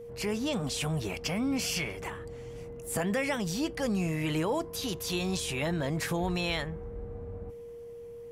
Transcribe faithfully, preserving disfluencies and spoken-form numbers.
这英雄也真是的，怎的让一个女流替天玄门出面？